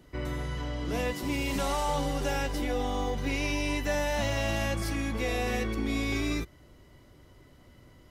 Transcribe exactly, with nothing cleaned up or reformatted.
Let me know that you'll be there to get me